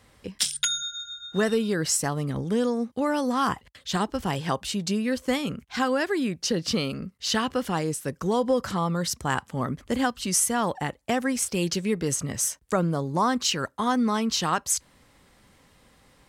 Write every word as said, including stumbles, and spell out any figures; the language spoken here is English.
Whether you're selling a little or a lot, Shopify helps you do your thing, however you cha-ching. Shopify is the global commerce platform that helps you sell at every stage of your business. From the launch your online shops